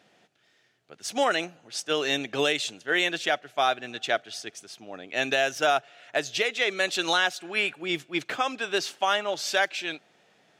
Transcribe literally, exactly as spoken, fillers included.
But this morning, we're still in Galatians, very end of chapter five and into chapter six this morning. And as uh, as J J mentioned last week, we've we've come to this final section